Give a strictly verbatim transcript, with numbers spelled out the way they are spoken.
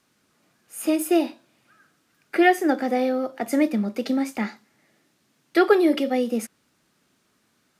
先生、クラスの課題を集めて持ってきました。どこに置けばいいですか？